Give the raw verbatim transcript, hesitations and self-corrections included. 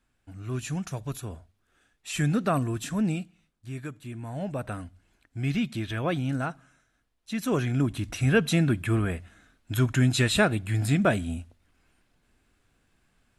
Luchung Chokpozo, Shunudang Luchuni, Yigabji Mao Batang, Miriki Rewa Yin La, Jizo Ringluki Tinrab Jindo Jurwe, Zugdun Jasha Yunzin Bai Yin.